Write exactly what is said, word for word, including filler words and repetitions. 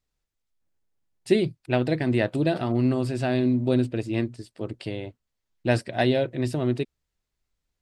Sí, la otra candidatura aún no se saben buenos presidentes porque las hay a- en este momento